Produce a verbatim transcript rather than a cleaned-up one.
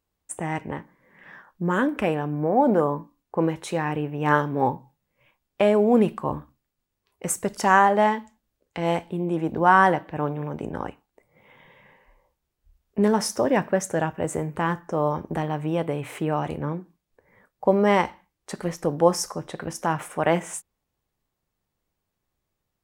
esterne, ma anche il modo come ci arriviamo è unico, è speciale, è individuale per ognuno di noi. Nella storia questo è rappresentato dalla via dei fiori, no? Come c'è questo bosco, c'è questa foresta